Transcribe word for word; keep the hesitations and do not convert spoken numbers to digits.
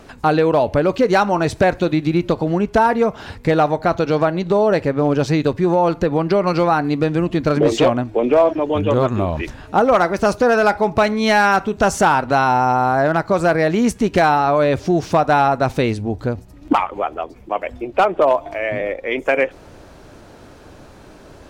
all'Europa, e lo chiediamo a un esperto di diritto comunitario che è l'avvocato Giovanni Dore, che abbiamo già sentito più volte. Buongiorno Giovanni, benvenuto in trasmissione. Buongiorno, buongiorno, buongiorno a tutti. Allora, questa storia della compagnia tutta sarda è una cosa realistica o è fuffa da, da Facebook? Ma guarda, vabbè, intanto è, è interessante